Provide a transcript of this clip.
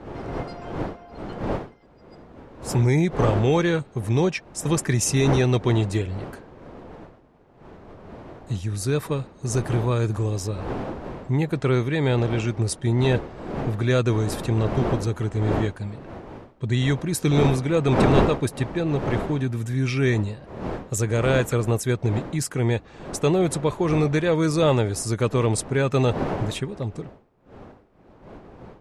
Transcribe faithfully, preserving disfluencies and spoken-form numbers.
Сны про море в ночь с воскресенья на понедельник. Юзефа закрывает глаза. Некоторое время она лежит на спине, вглядываясь в темноту под закрытыми веками. Под ее пристальным взглядом темнота постепенно приходит в движение, загорается разноцветными искрами, становится похожа на дырявый занавес, за которым спрятано... Да чего там только...